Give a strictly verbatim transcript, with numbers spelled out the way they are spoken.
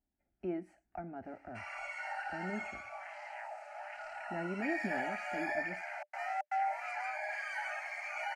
is our Mother Earth, or nature. Now you may have noticed that you ever